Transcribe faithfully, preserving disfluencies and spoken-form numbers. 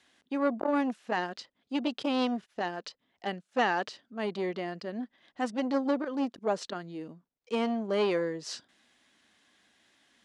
You were born fat, you became fat, and fat, my dear Danton, has been deliberately thrust on you, in layers.